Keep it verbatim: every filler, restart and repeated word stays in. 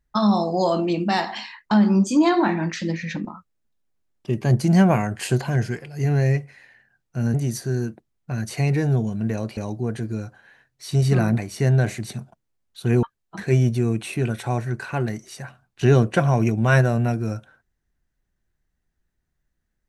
哦，我明白。啊，你今天晚上吃的是什么？对，但今天晚上吃碳水了，因为嗯，几次呃前一阵子我们聊聊过这个新西兰嗯，海鲜的事情，所以我特意就去了超市看了一下，只有正好有卖到那个